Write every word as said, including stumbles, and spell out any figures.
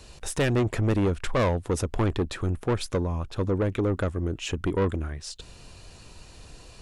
A standing committee of twelve was appointed to enforce the law till the regular government should be organized.